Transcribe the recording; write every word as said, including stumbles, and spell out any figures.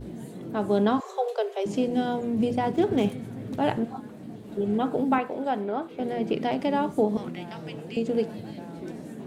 Và vừa nó không cần phải xin, ơ, visa trước này, với lại thì nó cũng bay cũng gần nữa, cho nên chị thấy cái đó phù hợp để cho mình đi du lịch.